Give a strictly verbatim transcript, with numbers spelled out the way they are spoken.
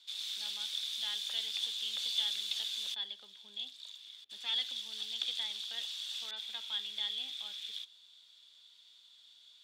नमक डालकर इसको तीन से चार मिनट तक मसाले को भूनें। मसाले को भूनने के टाइम पर थोड़ा थोड़ा पानी डालें और फिर